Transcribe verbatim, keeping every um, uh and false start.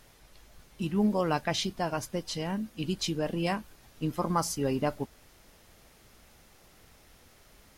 Irungo Lakasita gaztetxean iritsi berria informazioa irakurri.